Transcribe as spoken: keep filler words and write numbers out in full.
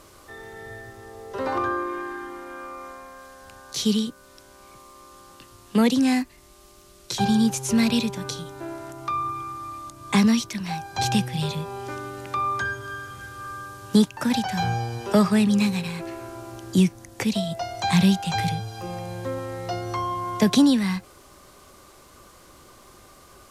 霧、森が霧に包まれるとき、あの人が来てくれる。にっこりと微笑みながらゆっくり歩いてくる。時には